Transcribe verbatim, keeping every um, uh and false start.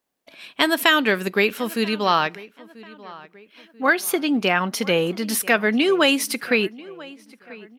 and the founder of the Grateful Foodie blog. We're sitting down today to discover new ways to create